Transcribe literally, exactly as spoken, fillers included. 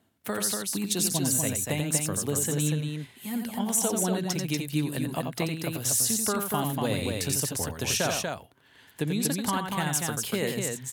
First, we just want to say thanks for listening and also wanted to give you an update of a super fun way to support the show. The Music Podcast for Kids